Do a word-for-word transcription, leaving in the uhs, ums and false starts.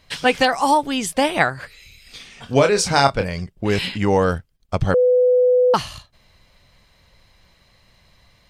Like they're always there. What is happening with your apartment?